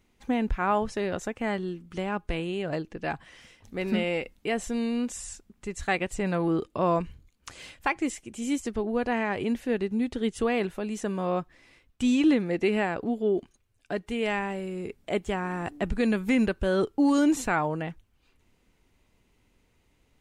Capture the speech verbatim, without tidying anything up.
med en pause, og så kan jeg lære at bage og alt det der. Men hmm. øh, jeg synes, det trækker tænder ud. Og faktisk, de sidste par uger, der har jeg indført et nyt ritual for ligesom at deale med det her uro. Og det er, øh, at jeg er begyndt at vinterbade uden sauna.